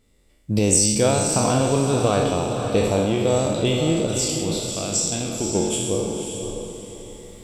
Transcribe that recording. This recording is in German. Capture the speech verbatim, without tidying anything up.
Der Sieger kam eine Runde weiter, der Verlierer erhielt als Trostpreis eine Kuckucksuhr.